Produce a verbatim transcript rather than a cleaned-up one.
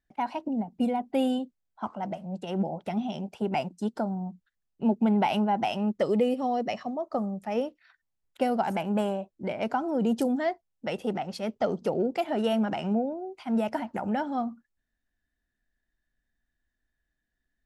thao khác như là Pilates hoặc là bạn chạy bộ chẳng hạn, thì bạn chỉ cần một mình bạn và bạn tự đi thôi, bạn không có cần phải kêu gọi bạn bè để có người đi chung hết. Vậy thì bạn sẽ tự chủ cái thời gian mà bạn muốn tham gia các hoạt động đó hơn.